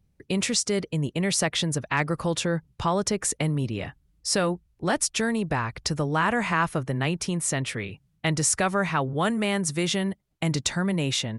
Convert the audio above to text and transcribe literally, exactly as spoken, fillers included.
Interested in the intersections of agriculture, politics, and media. So, let's journey back to the latter half of the nineteenth century and discover how one man's vision and determination